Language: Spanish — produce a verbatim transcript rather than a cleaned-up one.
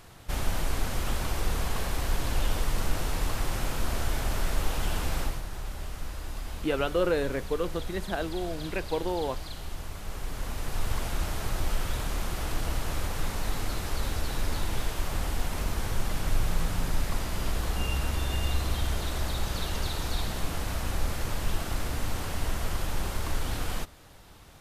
Y hablando de recuerdos, ¿no tienes algo, un recuerdo?